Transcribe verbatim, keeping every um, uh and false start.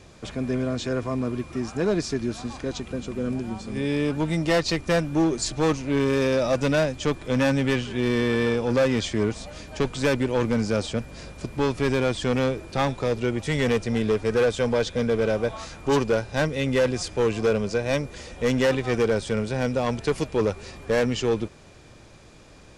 Başkan Demirhan Şerefan'la birlikteyiz. Neler hissediyorsunuz? Gerçekten çok önemli bir insan. Ee, bugün gerçekten bu spor e, adına çok önemli bir e, olay yaşıyoruz. Çok güzel bir organizasyon. Futbol Federasyonu tam kadro bütün yönetimiyle, federasyon başkanıyla beraber burada hem engelli sporcularımıza hem engelli federasyonumuza hem de ampute futbola vermiş olduk.